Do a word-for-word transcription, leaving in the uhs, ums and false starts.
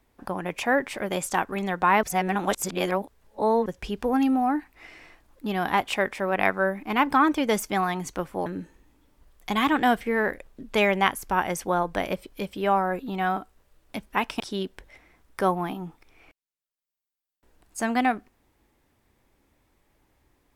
going to church, or they stop reading their Bibles. They don't want to together with people anymore, you know, at church or whatever. And I've gone through those feelings before. And I don't know if you're there in that spot as well, but if, if you are, you know, if I can keep going. So I'm going to